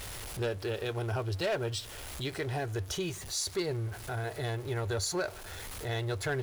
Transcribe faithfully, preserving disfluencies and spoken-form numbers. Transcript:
that uh, when the hub is damaged, you can have the teeth spin uh, and you know they'll slip, and you'll turn